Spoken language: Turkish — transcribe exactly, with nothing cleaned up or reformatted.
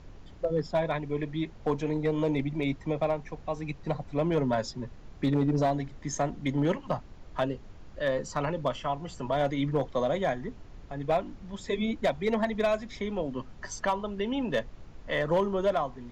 vesaire, hani böyle bir hocanın yanına ne bileyim eğitime falan çok fazla gittiğini hatırlamıyorum ben seni. Bilmediğim zamanda gittiysen bilmiyorum da hani e, sen hani başarmışsın, bayağı da iyi bir noktalara geldin. Hani ben bu seviye, ya benim hani birazcık şeyim oldu, kıskandım demeyeyim de e, rol model aldım.